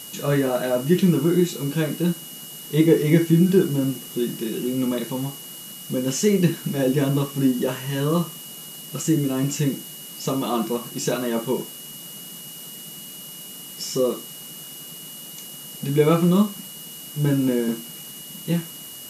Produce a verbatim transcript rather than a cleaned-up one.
Og jeg er virkelig nervøs omkring det. Ikke, ikke at filme det, men fordi det er rimelig normalt for mig. Men at se det med alle de andre, fordi jeg hader at se mine egne ting sammen med andre, især når jeg er på. Så det bliver i hvert fald noget. Men øh, ja.